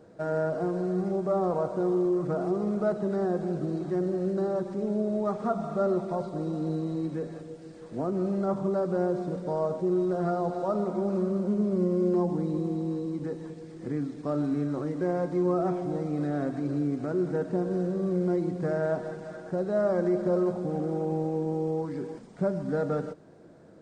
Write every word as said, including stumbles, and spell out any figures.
مباركا فأنبتنا به جنات وحب الحصيد والنخل باسقات لها طلع نضيد رزقا للعباد وأحيينا به بلدة ميتا كذلك الخروج كذبت